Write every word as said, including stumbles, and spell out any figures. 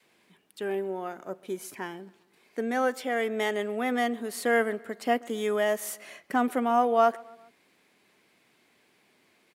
during war or peacetime. The military men and women who serve and protect the U S come from all walks